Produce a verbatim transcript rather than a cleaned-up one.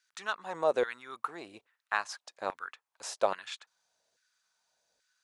Do not my mother and you agree?" asked Albert, astonished.